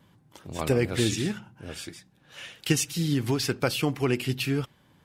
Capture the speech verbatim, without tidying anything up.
Voilà, c'est avec merci. plaisir. Merci. Qu'est-ce qui vaut cette passion pour l'écriture ?